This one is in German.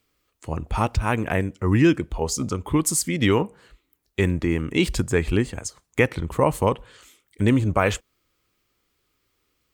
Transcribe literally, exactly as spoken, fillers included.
vor ein paar Tagen ein Reel gepostet, so ein kurzes Video, in dem ich tatsächlich, also Gatlin Crawford, in dem ich ein Beispiel